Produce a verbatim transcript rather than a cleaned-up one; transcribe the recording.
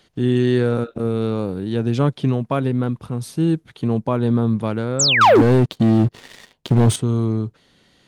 Et euh, euh, il y a des gens qui n'ont pas les mêmes principes, qui n'ont pas les mêmes valeurs, ouais, qui, qui vont se,